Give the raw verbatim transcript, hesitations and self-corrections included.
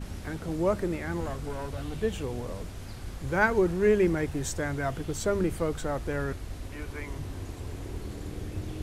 and can work in the analog world and the digital world. That would really make you stand out, because so many folks out there are using